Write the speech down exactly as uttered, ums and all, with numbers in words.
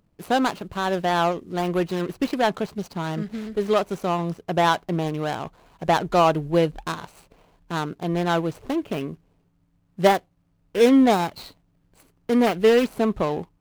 so much a part of our language, and especially around Christmas time, mm-hmm. there's lots of songs about Emmanuel, about God with us. Um, and then I was thinking that in that, in that very simple